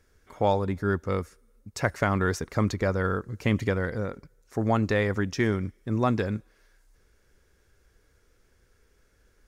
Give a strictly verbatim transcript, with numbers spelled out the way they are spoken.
quality group of tech founders that come together, came together uh, for one day every June in London.